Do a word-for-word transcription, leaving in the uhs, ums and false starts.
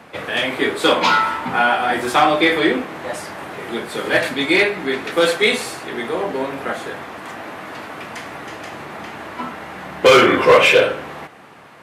Okay, thank you. So, uh, is the sound okay for you? Yes. Okay, good. So let's begin with the first piece. Here we go, Bone Crusher. Bone Crusher.